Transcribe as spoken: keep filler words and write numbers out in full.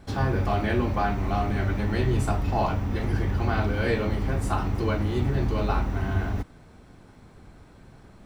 ใช่แต่ตอนนี้โรงพยาบาลของเราเนี่ยมันยังไม่มีซัพพอร์ตอย่างอื่นเข้ามาเลยเรามีแค่สามตัวนี้ที่เป็นตัวหลักนะ